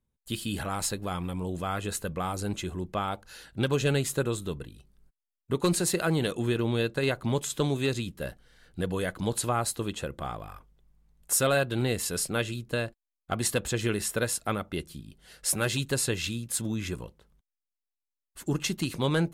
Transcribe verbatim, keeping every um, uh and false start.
Tichý hlásek vám namlouvá, že jste blázen či hlupák, nebo že nejste dost dobrý. Dokonce si ani neuvědomujete, jak moc tomu věříte, nebo jak moc vás to vyčerpává. Celé dny se snažíte, abyste přežili stres a napětí. Snažíte se žít svůj život. V určitých momentech